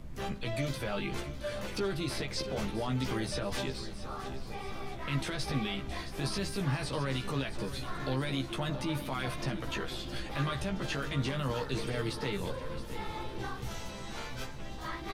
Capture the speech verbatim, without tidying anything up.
a good value, thirty-six point one degrees Celsius. Interestingly, the system has already collected already twenty-five temperatures, and my temperature in general is very stable.